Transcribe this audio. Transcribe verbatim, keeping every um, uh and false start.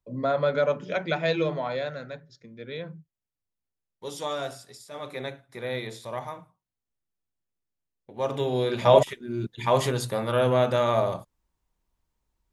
طب ما ما جربتوش أكلة حلوة معينة هناك في اسكندرية؟ بص، هو السمك هناك رايق الصراحة. وبرضو اه. الحواوشي الحواوشي الاسكندراني بقى ده